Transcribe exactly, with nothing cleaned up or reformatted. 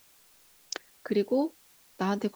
그리고 나한테